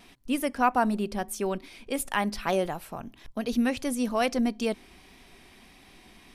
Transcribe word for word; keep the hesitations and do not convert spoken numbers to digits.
Diese Körpermeditation ist ein Teil davon und ich möchte sie heute mit dir